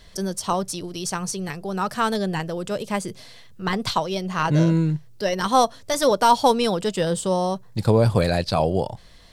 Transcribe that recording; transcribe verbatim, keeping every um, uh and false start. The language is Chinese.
真的超级无敌伤心难过，然后看到那个男的我就一开始蛮讨厌他的、嗯、对，然后但是我到后面我就觉得说你可不可以回来找我，